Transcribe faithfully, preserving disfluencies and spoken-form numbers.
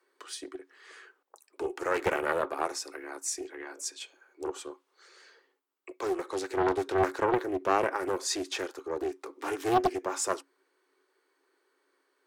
possibile. Boh, però il Granada-Barça, ragazzi, ragazzi, cioè, non lo so. Poi una cosa che non ho detto nella cronaca mi pare, ah no, sì, certo che l'ho detto, Valverde che passa al